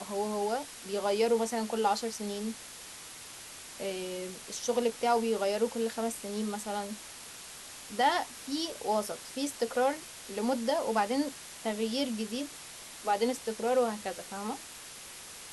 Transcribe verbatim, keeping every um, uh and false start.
هو هو بيغيروا مثلا كل عشر سنين، الشغل بتاعه بيغيروا كل خمس سنين مثلا. ده في وسط، في استقرار لمدة وبعدين تغيير جديد وبعدين استقرار وهكذا، فاهمة؟